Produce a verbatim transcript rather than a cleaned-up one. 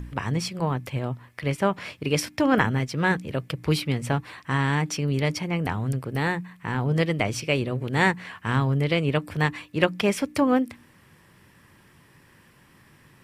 많으신 것 같아요. 그래서 이렇게 소통은 안 하지만 이렇게 보시면서 아 지금 이런 찬양 나오는구나. 아 오늘은 날씨가 이러구나. 아 오늘은 이렇구나. 이렇게 소통은